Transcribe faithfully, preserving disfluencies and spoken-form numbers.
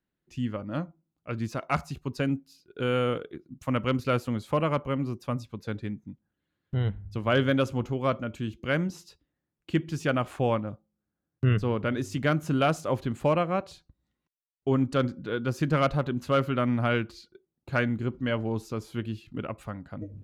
aktiver, ne? Also die achtzig Prozent äh, von der Bremsleistung ist Vorderradbremse, zwanzig Prozent hinten. Hm. So, weil wenn das Motorrad natürlich bremst, kippt es ja nach vorne. Hm. So, dann ist die ganze Last auf dem Vorderrad und dann das Hinterrad hat im Zweifel dann halt keinen Grip mehr, wo es das wirklich mit abfangen kann.